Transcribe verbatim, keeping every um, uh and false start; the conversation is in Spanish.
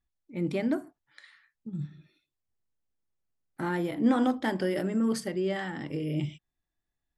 ¿Entiendo? Ah, ya. No, no tanto. A mí me gustaría, eh,